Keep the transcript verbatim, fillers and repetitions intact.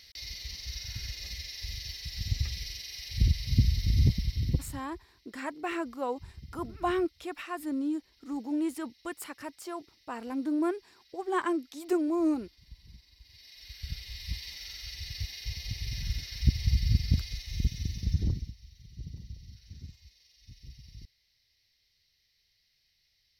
बासआ घाट बाहागोआव गोबां खेब हाजोनि रुगुंनि जोबोद साखाथियाव बारलांदोंमोन अब्ला आं गिदोंमोन।